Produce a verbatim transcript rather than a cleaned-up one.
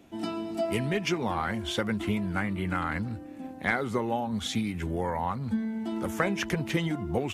In mid-July seventeen ninety-nine, as the long siege wore on, the French continued boasting